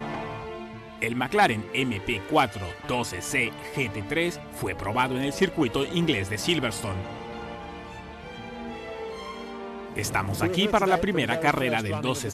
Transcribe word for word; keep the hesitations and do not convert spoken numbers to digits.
El McLaren M P cuatro doce C G T tres fue probado en el circuito inglés de Silverstone. Estamos aquí para la primera carrera del doce